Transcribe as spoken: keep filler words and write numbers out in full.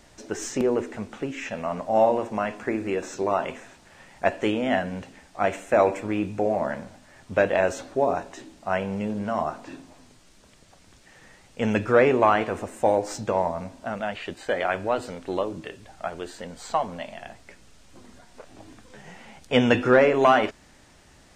the seal of completion on all of my previous life. At the end, I felt reborn, but as what, I knew not. In the gray light of a false dawn, and I should say I wasn't loaded, I was insomniac. In the gray light